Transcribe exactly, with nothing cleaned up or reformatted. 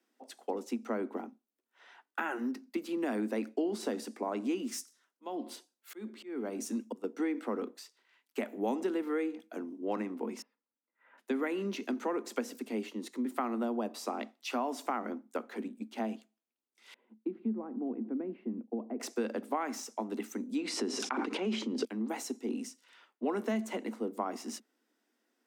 quality programme. And did you know they also supply yeast, malt, fruit purees and other brewing products? Get one delivery and one invoice. The range and product specifications can be found on their website, charles fareham dot co dot uk. If you'd like more information or expert advice on the different uses, applications and recipes, one of their technical advisors